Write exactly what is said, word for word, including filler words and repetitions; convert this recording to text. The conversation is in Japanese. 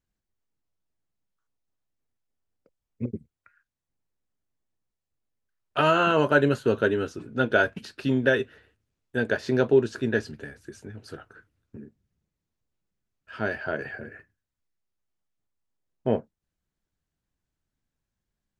ああ、わかります、わかります。なんか、チキンライ、なんかシンガポールチキンライスみたいなやつですね、おそらく。うん、はいはいはい。うん。